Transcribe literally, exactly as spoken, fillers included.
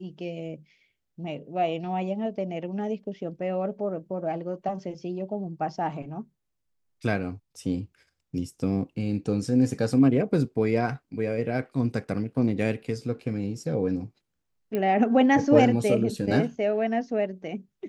y que me- vaya- no vayan a tener una discusión peor por, por algo tan sencillo como un pasaje, ¿no? Claro, sí, listo. Entonces, en este caso, María, pues voy a, voy a ver a contactarme con ella a ver qué es lo que me dice o bueno, Claro, buena qué podemos suerte, te solucionar. deseo buena suerte.